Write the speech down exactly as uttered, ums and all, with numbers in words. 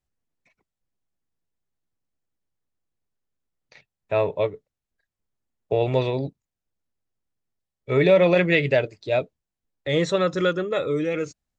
Ya a- olmaz ol. Öğle araları bile giderdik ya. En son hatırladığımda öğle arası